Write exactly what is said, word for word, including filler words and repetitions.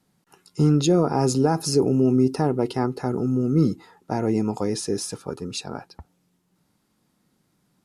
اینجا از لفظ عمومیتر و کمتر عمومی برای مقایسه استفاده میشود.